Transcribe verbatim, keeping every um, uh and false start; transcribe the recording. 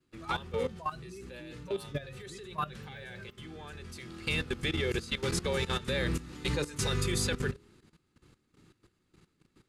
combo is that um, if you're sitting on the kayak and you wanted to pan the video to see what's going on there, because it's on two separate